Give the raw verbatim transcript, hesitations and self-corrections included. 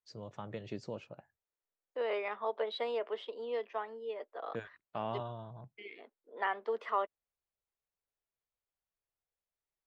这么方便的去做出来。对，然后本身也不是音乐专业的，对，哦。对，难度挑